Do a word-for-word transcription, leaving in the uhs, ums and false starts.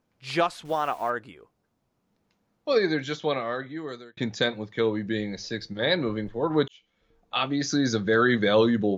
just want to argue. Well, they either just want to argue or they're content with Killby being a sixth man moving forward, which obviously is a very valuable